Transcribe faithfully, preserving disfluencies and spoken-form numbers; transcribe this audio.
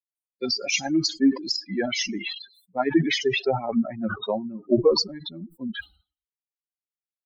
Das Erscheinungsbild ist eher schlicht. Beide Geschlechter haben eine braune Oberseite und